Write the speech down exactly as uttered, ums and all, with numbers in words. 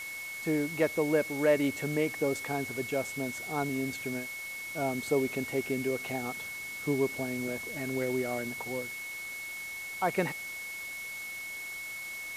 to get the lip ready to make those kinds of adjustments on the instrument, um, so we can take into account who we're playing with and where we are in the chord. I can